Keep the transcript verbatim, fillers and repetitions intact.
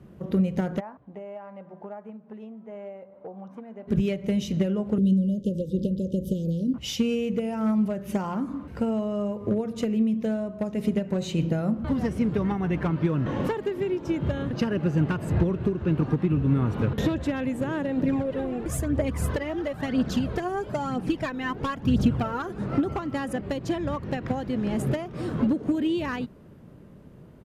Oportunitatea de a ne bucura din plin de o mulțime de prieteni și de locuri minunate văzute în toată țara și de a învăța că orice limită poate fi depășită. Cum se simte o mamă de campion? Foarte fericită! Ce a reprezentat sportul pentru copilul dumneavoastră? Socializare, în primul rând. Sunt extrem de fericită că fiica mea participa, nu contează pe ce loc pe podium este, bucuria